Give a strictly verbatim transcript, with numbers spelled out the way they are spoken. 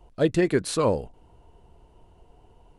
I take it so.